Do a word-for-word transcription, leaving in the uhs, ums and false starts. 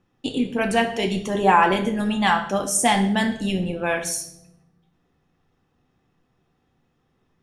il progetto editoriale denominato Sandman Universe.